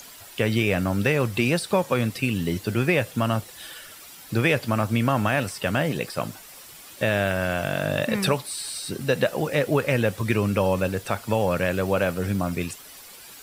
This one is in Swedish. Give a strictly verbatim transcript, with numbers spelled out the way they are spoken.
igenom det, och det skapar ju en tillit, och då vet man att då vet man att min mamma älskar mig liksom. Eh, mm. Trots det, och, eller på grund av eller tack vare eller whatever, hur man vill